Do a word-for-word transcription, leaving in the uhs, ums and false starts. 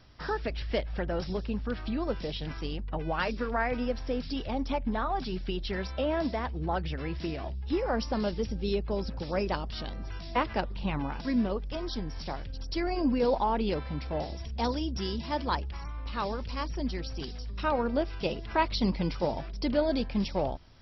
Perfect fit for those looking for fuel efficiency, a wide variety of safety and technology features, and that luxury feel. Here are some of this vehicle's great options: backup camera, remote engine start, steering wheel audio controls, L E D headlights, power passenger seat, power liftgate, traction control, stability control,